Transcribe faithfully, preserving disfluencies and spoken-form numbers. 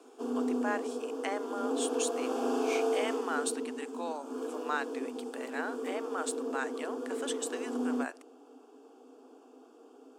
ότι υπάρχει αίμα στους τοίχους, αίμα στο κεντρικό δωμάτιο εκεί πέρα, αίμα στο μπάνιο, καθώς και στο ίδιο το κρεβάτι.